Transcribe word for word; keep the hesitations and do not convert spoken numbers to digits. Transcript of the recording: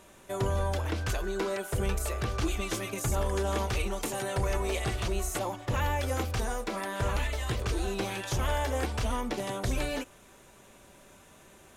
Tell me where the freaks at. We been drinking so long, ain't no telling where we at. We so high off the ground, and we ain't tryna come down. We